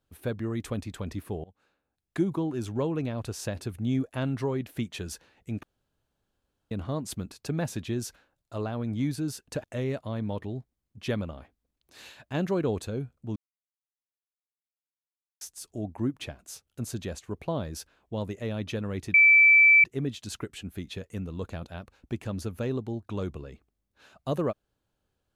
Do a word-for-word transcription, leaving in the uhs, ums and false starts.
February twenty twenty-four, Google is rolling out a set of new Android features, including enhancement to messages, allowing users to A I model Gemini. Android Auto will use or group chats and suggest replies, while the A I-generated image description feature in the Lookout app becomes available globally. Other